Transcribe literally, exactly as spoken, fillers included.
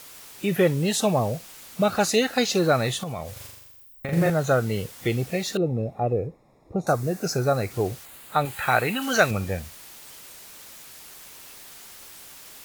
इभेन्टनि समाव माखासे खायसो जानाय समाव इभेन्ट मेनेजारनि बेनिफ्राय सोलोंनो आरो फोसाबनो गोसो जानायखौ आं थारैनो मोजां मोनदों।